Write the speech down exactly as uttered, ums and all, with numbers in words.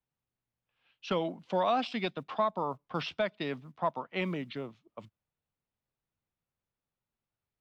So for us to get the proper perspective, the proper image of, of